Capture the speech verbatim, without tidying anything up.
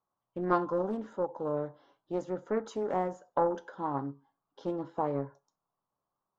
In Mongolian folklore, he is referred to as Ode Khan, King of Fire.